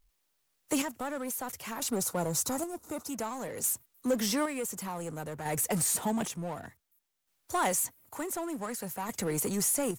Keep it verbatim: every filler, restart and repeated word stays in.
They have buttery soft cashmere sweaters starting at fifty dollars, luxurious Italian leather bags, and so much more. Plus, Quince only works with factories that use safe,